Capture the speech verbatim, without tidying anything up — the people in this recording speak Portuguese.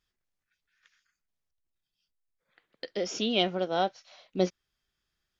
Eh, Sim, é verdade. Mas